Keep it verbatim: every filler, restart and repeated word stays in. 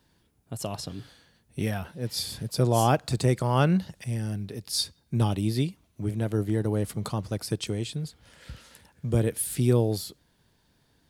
That's awesome. Yeah, it's it's a lot to take on, and it's not easy. We've never veered away from complex situations, but it feels